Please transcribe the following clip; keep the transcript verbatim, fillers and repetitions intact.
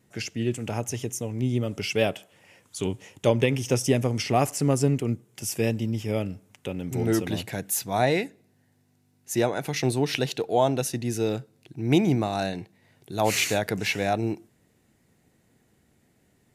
gespielt und da hat sich jetzt noch nie jemand beschwert. So, darum denke ich, dass die einfach im Schlafzimmer sind und das werden die nicht hören, dann im Wohnzimmer. Möglichkeit zwei, sie haben einfach schon so schlechte Ohren, dass sie diese minimalen Lautstärkebeschwerden